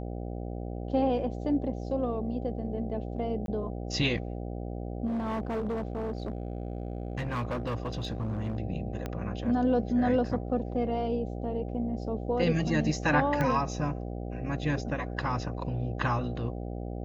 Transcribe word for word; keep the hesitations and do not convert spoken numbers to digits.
Che è sempre solo mite tendente al freddo. Sì. No, caldo afoso. Eh no, caldo afoso secondo me è invivibile. Poi una certa non, lo, non lo sopporterei stare, che ne so, fuori. E immaginati stare a casa. Immagina stare a casa con un caldo